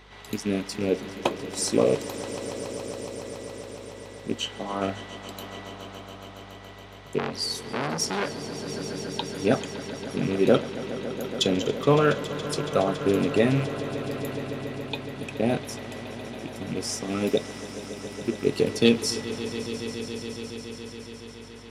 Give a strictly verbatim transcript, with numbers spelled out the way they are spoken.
هزینه‌های بسیار which are this ones. Yep, we move it up, change the color, it's a dark green again, like that. On this side, duplicate it.